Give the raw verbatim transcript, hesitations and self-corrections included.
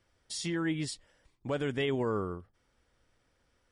series, whether they were